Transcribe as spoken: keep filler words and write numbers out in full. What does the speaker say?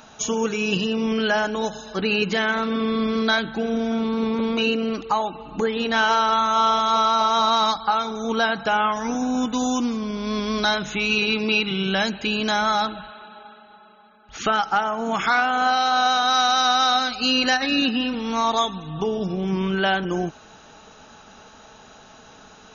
رسلهم لنخرجنكم من أرضنا أو لتعودن في ملتنا فأوحى إليهم ربهم لنخرجنكم